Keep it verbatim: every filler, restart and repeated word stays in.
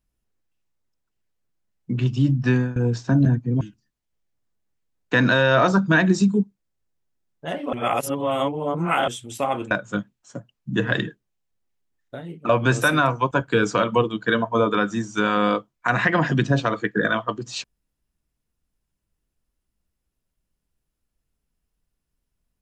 جديد، آه، استنى كده. كان آه، قصدك من اجل زيكو؟ ايوه، أصل هو هو معش مصعب. لا، صح صح، دي حقيقة. ايوه طب بس استنى انت. اخبطك سؤال برضو. كريم محمود عبد العزيز، آه، انا حاجة ما حبيتهاش على فكرة، يعني انا ما حبيتش.